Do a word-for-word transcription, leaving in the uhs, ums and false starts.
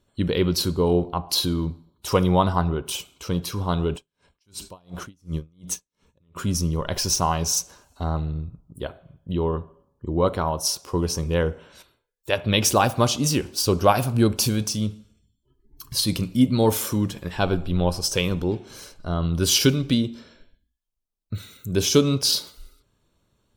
you'll be able to go up to twenty-one hundred, twenty-two hundred just by increasing your NEAT, increasing your exercise, um, yeah, your your workouts, progressing there. That makes life much easier. So drive up your activity so you can eat more food and have it be more sustainable. Um, this shouldn't be, this shouldn't